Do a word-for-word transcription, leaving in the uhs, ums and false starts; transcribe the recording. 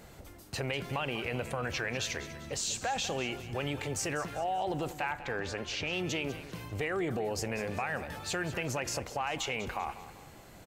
to make money in the furniture industry, especially when you consider all of the factors and changing variables in an environment. Certain things like supply chain costs,